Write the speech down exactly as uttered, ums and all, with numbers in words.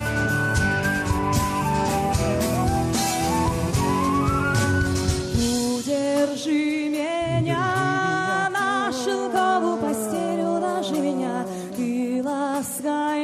Удержи меня на шелковую постель, уложи меня и ласкай.